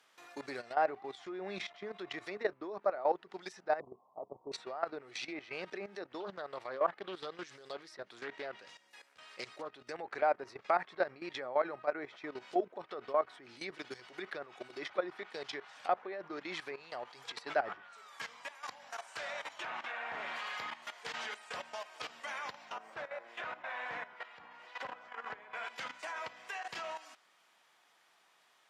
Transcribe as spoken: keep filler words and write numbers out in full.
O bilionário possui um instinto de vendedor para a autopublicidade, aperfeiçoado nos dias de empreendedor na Nova York dos anos mil novecentos e oitenta. Enquanto democratas e parte da mídia olham para o estilo pouco ortodoxo e livre do republicano como desqualificante, apoiadores veem autenticidade.